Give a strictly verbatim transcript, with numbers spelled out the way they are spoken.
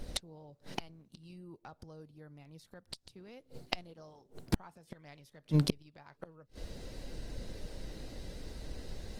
tool, and you upload your manuscript to it, and it'll process your manuscript and give you back a report.